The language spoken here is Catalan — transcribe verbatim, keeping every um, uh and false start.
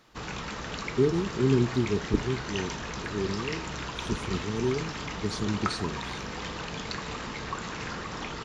Era una antiga parròquia rural sufragània de Sant Vicenç.